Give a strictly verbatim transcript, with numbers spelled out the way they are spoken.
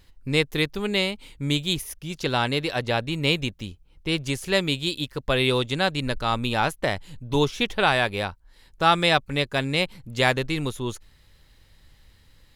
नेतृत्व ने मिगी इसगी चलाने दी अजादी नेईं दित्ती ते जिसलै मिगी इक परियोजना दी नाकामी आस्तै दोशी ठर्हाया गेआ तां में अपने कन्नै ज्यादती मसूस कीती।